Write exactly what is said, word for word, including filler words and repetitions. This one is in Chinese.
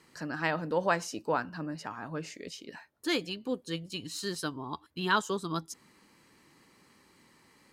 可能还有很多坏习惯他们小孩会学起来。这已经不仅仅是什么你要说什么